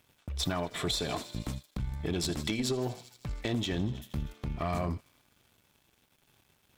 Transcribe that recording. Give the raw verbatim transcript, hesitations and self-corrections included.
It's now up for sale. It is a diesel engine, um,